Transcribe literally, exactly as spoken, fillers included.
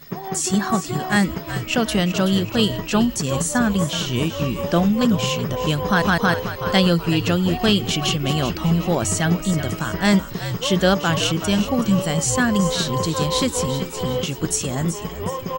七号提案授权州议会终结萨令时与冬令时的变换，但由于州议会迟迟没有通过相应的法案，使得把时间固定在萨令时这件事情停滞不前。